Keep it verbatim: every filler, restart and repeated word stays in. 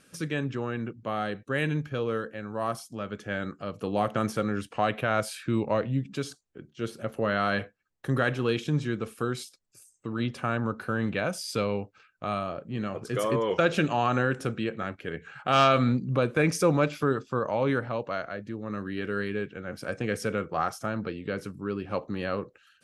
Once again joined by Brandon Pillar and Ross Levitan of the Locked On Senators podcast, who are, you just, just F Y I, congratulations. You're the first three-time recurring guest. So, uh, you know, it's, it's such an honor to be, no, I'm kidding. Um, but thanks so much for, for all your help. I, I do want to reiterate it. And I, I think I said it last time, but you guys have really helped me out